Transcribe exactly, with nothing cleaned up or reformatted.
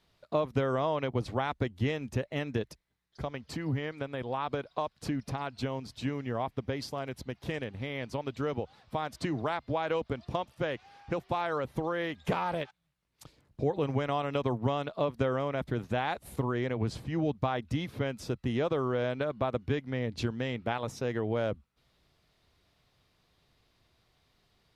of their own. It was Rapp again to end it. Coming to him, then they lob it up to Todd Jones Junior Off the baseline, it's McKinnon. Hands on the dribble. Finds two. Rapp wide open. Pump fake. He'll fire a three. Got it. Portland went on another run of their own after that three, and it was fueled by defense at the other end by the big man, Jermaine Balaseger-Webb.